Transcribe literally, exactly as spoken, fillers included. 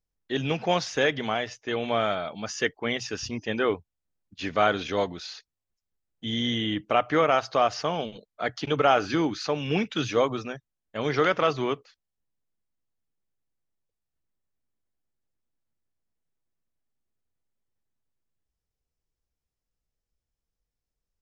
ele não consegue mais ter uma, uma sequência assim, entendeu? De vários jogos. E para piorar a situação, aqui no Brasil são muitos jogos, né? É um jogo atrás do outro.